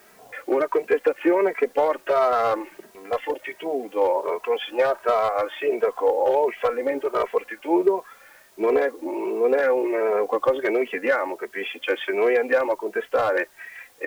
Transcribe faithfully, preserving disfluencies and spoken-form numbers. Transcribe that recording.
Una contestazione che porta la Fortitudo consegnata al sindaco o il fallimento della Fortitudo non è, non è un, qualcosa che noi chiediamo, capisci? Cioè, se noi andiamo a contestare